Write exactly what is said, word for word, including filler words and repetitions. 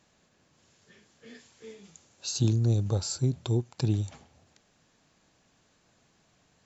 сильные басы топ три